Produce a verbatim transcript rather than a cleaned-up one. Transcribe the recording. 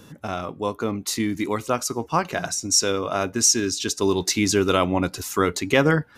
Uh, welcome to the Orthodoxical Podcast. And so uh, this is just a little teaser that I wanted to throw together